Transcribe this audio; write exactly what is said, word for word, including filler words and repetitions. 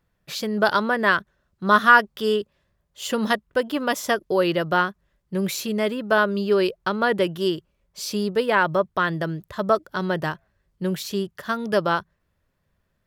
ꯁꯤꯟꯕ ꯑꯃꯅ ꯃꯍꯥꯛꯀꯤ ꯁꯨꯝꯍꯠꯄꯒꯤ ꯃꯁꯛ ꯑꯣꯏꯔꯕ ꯅꯨꯡꯁꯤꯅꯔꯤꯕ ꯃꯤꯑꯣꯏ ꯑꯃꯗꯒꯤ ꯁꯤꯕ ꯌꯥꯕ ꯄꯥꯟꯗꯝ ꯊꯕꯛ ꯑꯃꯗ ꯅꯨꯡꯁꯤ ꯈꯪꯗꯕ